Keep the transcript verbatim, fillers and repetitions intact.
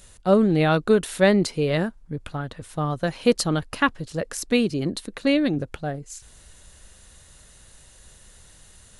"Only our good friend here," replied her father, "hit on a capital expedient for clearing the place."